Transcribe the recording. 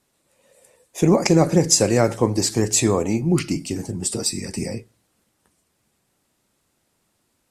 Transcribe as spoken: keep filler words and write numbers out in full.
Filwaqt li napprezza li għandkom diskrezzjoni mhux dik kienet il-mistoqsija tiegħi.